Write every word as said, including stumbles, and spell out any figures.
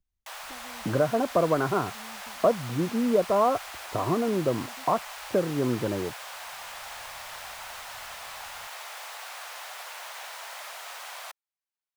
ग्रहणपर्वणः अद्वितीयता सानन्दम् आश्चर्यं जनयति।